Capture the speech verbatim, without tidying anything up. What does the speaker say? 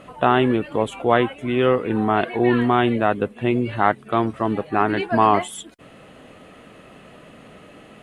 time it was quite clear in my own mind that the thing had come from the planet Mars.